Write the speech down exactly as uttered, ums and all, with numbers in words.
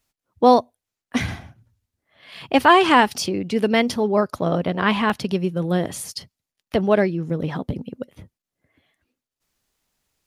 Well, if I have to do the mental workload and I have to give you the list, then what are you really helping me with?